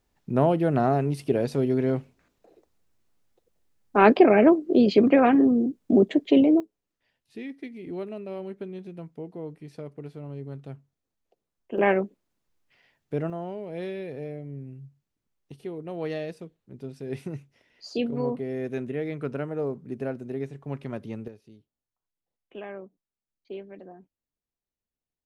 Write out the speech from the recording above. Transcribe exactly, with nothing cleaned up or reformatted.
No, yo nada, ni siquiera eso, yo creo. Ah, qué raro. Y siempre van muchos chilenos. Sí, es que que igual no andaba muy pendiente tampoco, quizás por eso no me di cuenta. Claro. Pero no, eh, em, es que no voy a eso, entonces Sí, como pues, que tendría que encontrármelo, literal, tendría que ser como el que me atiende así. claro. Sí, es verdad.